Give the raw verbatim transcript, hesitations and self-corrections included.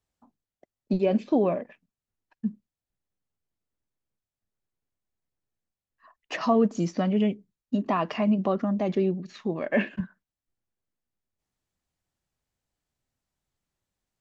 盐醋味儿，超级酸，就是你打开那个包装袋就一股醋味儿。